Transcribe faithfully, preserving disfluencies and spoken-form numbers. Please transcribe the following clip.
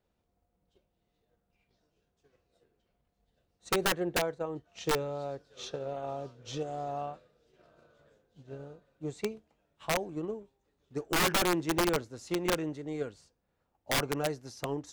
Say that entire sound. Ch, ch, ja, ja. You see how, you know, the older engineers, the senior engineers organize the sounds